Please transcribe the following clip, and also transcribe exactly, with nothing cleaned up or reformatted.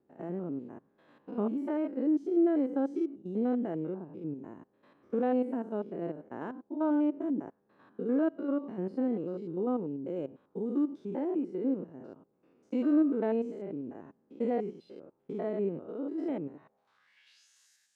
겁니다. 거기사역은 십 년에서 십이 년 단위로 바뀝니다. 불황에 사서 기다렸다, 호황에 판다. 놀랍도록 단순한 이것이 모험인데 모두 기다리지를 못하죠. 지금은 불황의 시작입니다. 기다리십시오. 기다리는 것도 투자입니다.